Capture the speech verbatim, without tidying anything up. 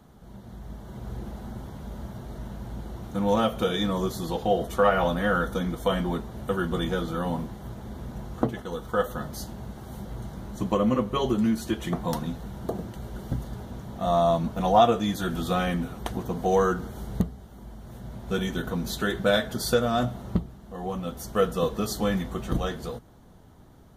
And we'll have to, you know, this is a whole trial and error thing to find what everybody has their own particular preference. So, but I'm going to build a new stitching pony. Um, and a lot of these are designed with a board that either comes straight back to sit on, or one that spreads out this way and you put your legs out.